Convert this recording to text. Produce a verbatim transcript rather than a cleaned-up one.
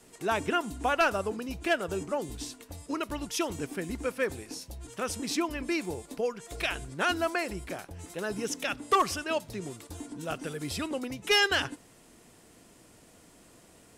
La Gran Parada Dominicana del Bronx, una producción de Felipe Febles, transmisión en vivo por Canal América, Canal diez catorce de Optimum, la televisión dominicana.